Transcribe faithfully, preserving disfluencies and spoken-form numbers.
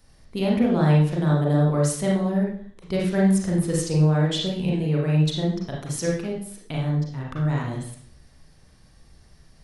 The underlying phenomena were similar, the difference consisting largely in the arrangement of the circuits and apparatus.